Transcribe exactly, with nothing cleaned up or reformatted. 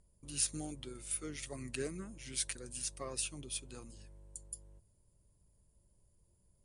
Arrondissement de Feuchtwangen jusqu'à la disparition de ce dernier.